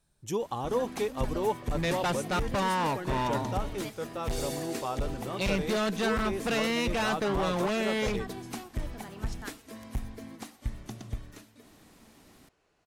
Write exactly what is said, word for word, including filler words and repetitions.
જો આરોહ કે અવરોહ અથવા ચડતા કે ઉતરતા ક્રમનું પાલન ન કરે તો